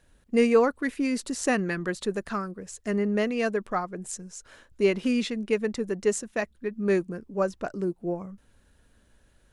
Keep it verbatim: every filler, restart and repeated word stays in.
New York refused to send members to the Congress, and in many other provinces, the adhesion given to the disaffected movement was but lukewarm.